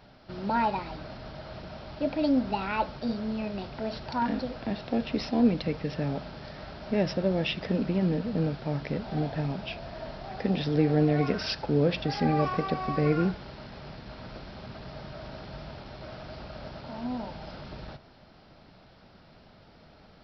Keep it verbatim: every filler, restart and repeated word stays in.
Might I? You're putting that in your necklace pocket? I, I thought you saw me take this out. Yes, otherwise she couldn't be in the in the pocket, in the pouch. I couldn't just leave her in there to get squished as soon as I picked up the baby.